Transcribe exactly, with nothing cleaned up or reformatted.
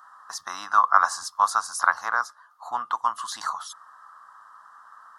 despedido a las esposas extranjeras junto con sus hijos.